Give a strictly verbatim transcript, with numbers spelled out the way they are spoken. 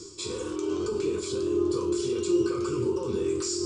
Po pierwsze, to przyjaciółka klubu Onyx.